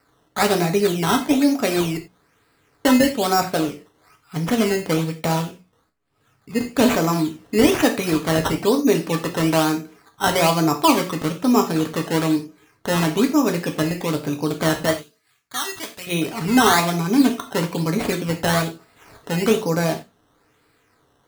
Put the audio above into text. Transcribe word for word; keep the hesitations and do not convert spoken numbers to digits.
அதன் அடியில் நாக்கையும் கையும் தம்பி போனார்கள். அஞ்சலமும் போய்விட்டாள். விற்கசலம் இறைக்கட்டையில் கலத்தை தோல் மேல் போட்டுக் கொண்டான். அது அவன் அப்பாவுக்கு பொருத்தமாக இருக்கக்கூடும். போன தீபாவளிக்கு பள்ளிக்கூடத்தில் கொடுத்தார்கள். கால் சட்டையை அண்ணா அவன் அண்ணனுக்கு கொடுக்கும்படி செய்துவிட்டாள். பொங்கல் கூட